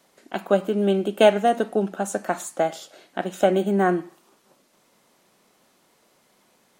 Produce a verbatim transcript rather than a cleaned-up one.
ac wedyn mynd i gerdded o gwmpas y castell ar ei phen ei hunan.